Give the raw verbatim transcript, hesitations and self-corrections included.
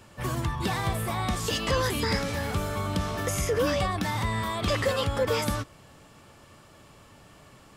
井川さん、すごいテクニックです。